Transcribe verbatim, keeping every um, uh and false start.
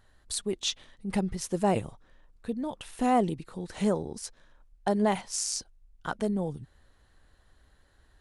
which encompass the Vale, could not fairly be called hills, unless at their northern.